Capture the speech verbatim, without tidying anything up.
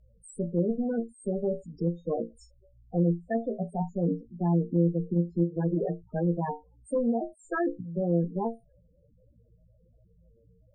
Subordinate service district, and it's such an assessment that it means that she's ready as part of that. So let's start there. Let's